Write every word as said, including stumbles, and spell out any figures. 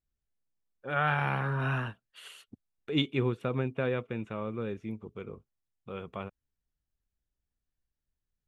Ah, y, y justamente había pensado lo de cinco, pero lo de pasar.